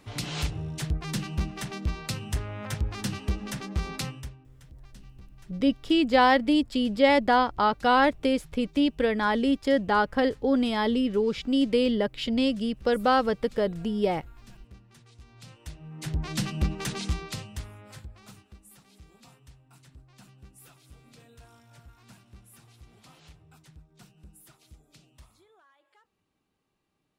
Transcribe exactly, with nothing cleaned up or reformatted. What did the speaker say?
दिक्खी जा'रदी चीजै दा आकार ते स्थिति प्रणाली च दाखल होने आह्‌ली रोशनी दे लक्षणें गी प्रभावत करदी ऐ।